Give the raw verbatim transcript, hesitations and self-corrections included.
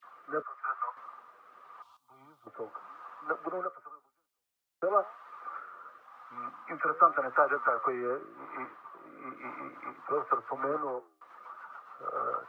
Budu lepo Ela interesantan je taj detalj koji je i, i, i, i profesor spomenuo.